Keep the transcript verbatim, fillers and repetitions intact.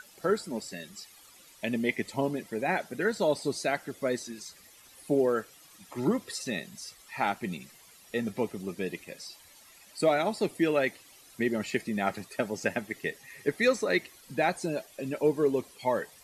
personal sins and to make atonement for that. But there's also sacrifices for group sins happening in the book of Leviticus. So I also feel like, maybe I'm shifting now to devil's advocate, it feels like that's a, an overlooked part